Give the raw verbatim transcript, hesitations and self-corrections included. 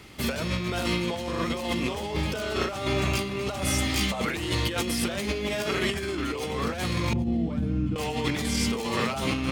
Fem en morgon återandas, fabriken slänger hjul och rem och eld och gnistor.